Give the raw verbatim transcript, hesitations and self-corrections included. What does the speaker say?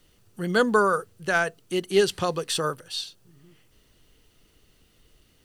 remember that it is public service.